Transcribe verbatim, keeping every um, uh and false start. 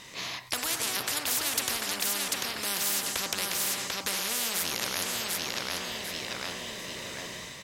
And where the outcome is so dependent on dependent on public public behaviour and behaviour and behaviour and behaviour.